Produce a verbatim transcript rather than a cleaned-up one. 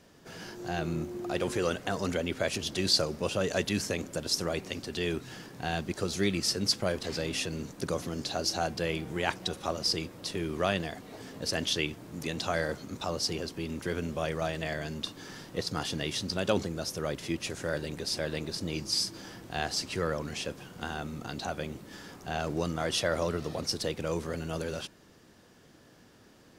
Um, I don't feel un under any pressure to do so, but I, I do think that it's the right thing to do uh, because really since privatisation the government has had a reactive policy to Ryanair. Essentially the entire policy has been driven by Ryanair and its machinations, and I don't think that's the right future for Aer Lingus. Aer Lingus needs uh, secure ownership um, and having uh, one large shareholder that wants to take it over and another that